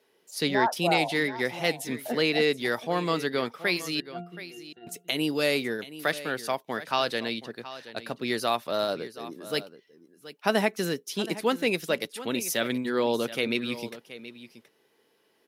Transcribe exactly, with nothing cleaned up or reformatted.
So you're a teenager, your head's inflated, your hormones are going crazy. It's anyway, you're a freshman or sophomore in college. I know you took a, a couple years off. Uh, it's like, how the heck does a teen? It's one thing if it's like a twenty-seven year old. Okay, maybe you can.